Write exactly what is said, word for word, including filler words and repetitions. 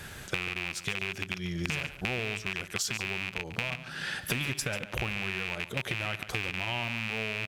that everybody wants to get with. They do these like roles where you're like a single woman, blah blah blah. Then you get to that point where you're like, okay, now I can play the mom role,